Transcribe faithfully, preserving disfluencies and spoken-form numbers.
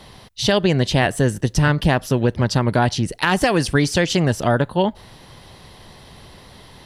Shelby in the chat says the time capsule with my Tamagotchis. As I was researching this article,